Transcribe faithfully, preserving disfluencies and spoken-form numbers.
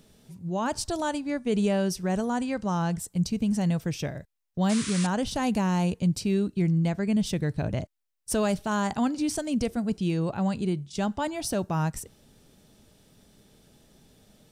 watched a lot of your videos, read a lot of your blogs, and two things I know for sure. One, you're not a shy guy, and two, you're never going to sugarcoat it. So I thought, I want to do something different with you. I want you to jump on your soapbox